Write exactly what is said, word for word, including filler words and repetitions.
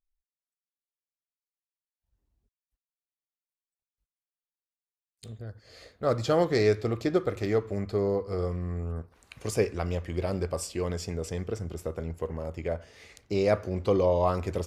Ok. No, diciamo che te lo chiedo perché io appunto, ehm, forse la mia più grande passione sin da sempre è sempre stata l'informatica e appunto l'ho anche trasferita